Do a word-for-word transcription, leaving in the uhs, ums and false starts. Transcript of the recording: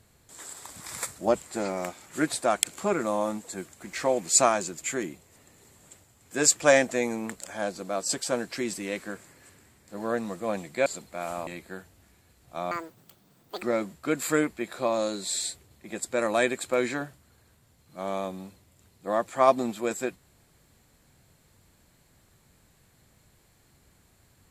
what uh, rootstock to put it on to control the size of the tree. This planting has about six hundred trees the acre. The one we're going to go is about an acre. Um, grow good fruit because it gets better light exposure. Um, there are problems with it.